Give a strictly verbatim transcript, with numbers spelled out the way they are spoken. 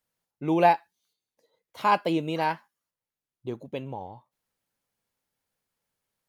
รู้แล้วถ้าธีมนี้นะเดี๋ยวกูเป็นหมอ